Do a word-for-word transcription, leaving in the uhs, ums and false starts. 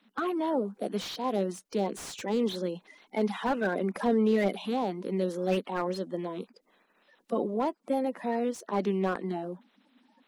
I know that the shadows dance strangely and hover and come near at hand in those late hours of the night. But what then occurs I do not know.